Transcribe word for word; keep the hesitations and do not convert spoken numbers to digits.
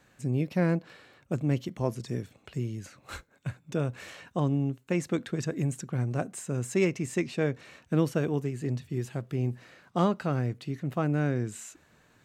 And you can make it positive, please. And, uh, on Facebook, Twitter, Instagram, that's uh, C eighty-six Show. And also all these interviews have been archived. You can find those